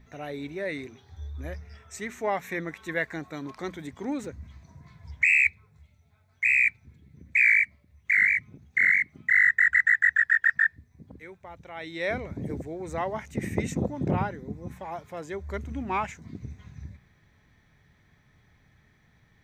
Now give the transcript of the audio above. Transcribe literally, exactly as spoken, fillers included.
trairia ele, né? Se for a fêmea que estiver cantando o canto de cruza, eu, para atrair ela, eu vou usar o artifício contrário, eu vou fa- fazer o canto do macho.